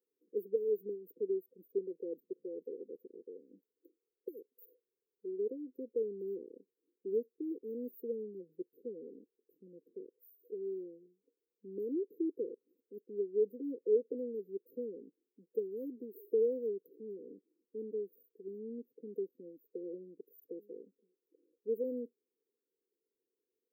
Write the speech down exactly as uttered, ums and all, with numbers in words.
as well as mass-produced consumer goods which were available to everyone. But little did they know, with the unswaying of the king came a curse. Mm. Many people at the original opening of the tomb died before their time under strange conditions following the discovery. Within